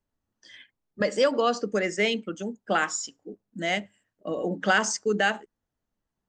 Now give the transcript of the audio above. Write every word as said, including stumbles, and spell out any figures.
Mas eu gosto, por exemplo, de um clássico, né? Um clássico da